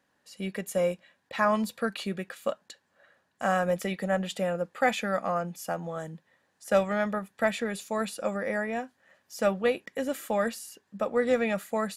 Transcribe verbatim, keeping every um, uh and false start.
So you could say pounds per cubic foot. Um, and so you can understand the pressure on someone. So remember, pressure is force over area. So weight is a force, but we're giving a force